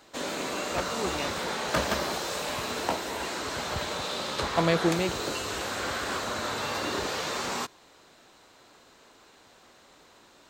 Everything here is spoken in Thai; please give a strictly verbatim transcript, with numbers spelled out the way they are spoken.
ก็พูดไงทำไมคุณไม่